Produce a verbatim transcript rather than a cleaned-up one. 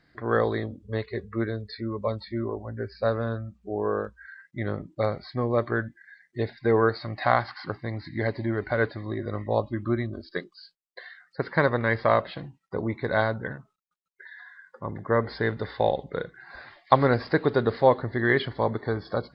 temporarily make it boot into Ubuntu or Windows seven or you know uh, Snow Leopard if there were some tasks or things that you had to do repetitively that involved rebooting those things. So that's kind of a nice option that we could add there. Um, grub save default, but I'm going to stick with the default configuration file because that's